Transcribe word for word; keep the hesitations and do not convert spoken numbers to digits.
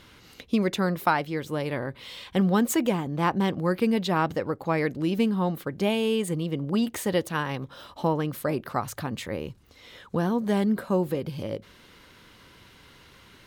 He returned five years later, and once again, that meant working a job that required leaving home for days and even weeks at a time, hauling freight cross-country. Well, then COVID hit.